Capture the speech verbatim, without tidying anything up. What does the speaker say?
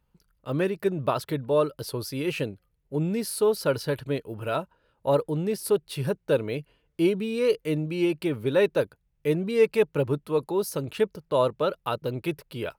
American basketball association उन्नीस सौ सड़सठ में उभरा और उन्नीस सौ छिहत्तर में एबीए एनबीए के विलय तक एनबीए के प्रभुत्व को संक्षिप्त तौर पर आतंकित किया।